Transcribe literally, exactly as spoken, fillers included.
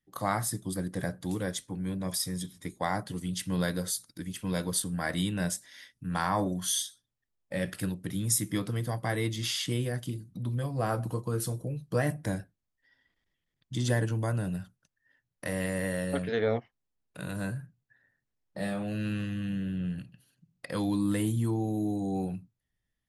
clássicos da literatura, tipo mil novecentos e oitenta e quatro, vinte mil léguas, vinte mil léguas submarinas, Maus, é, Pequeno Príncipe. Eu também tenho uma parede cheia aqui do meu lado com a coleção completa de Diário de um Banana. Ah, É, que legal. aham. É um. Eu leio.